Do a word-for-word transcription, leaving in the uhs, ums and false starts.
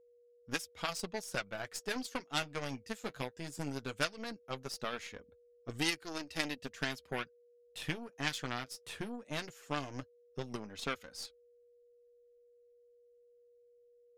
This possible setback stems from ongoing difficulties in the development of the Starship, a vehicle intended to transport two astronauts to and from the lunar surface.